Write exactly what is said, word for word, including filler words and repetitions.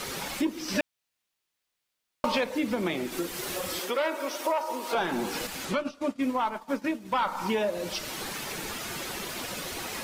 E precisamos, objetivamente, se durante os próximos anos vamos continuar a fazer debates e a